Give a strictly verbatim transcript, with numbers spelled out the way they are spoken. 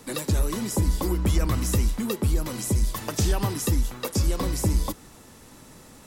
Nana Jao, you see, you will be a mammy say, you will be a mammy say, but you are mammy say, but you are mammy say.